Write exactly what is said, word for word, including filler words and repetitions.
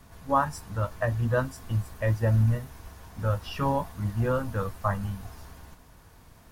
Once the evidence is examined, the show reveals the findings.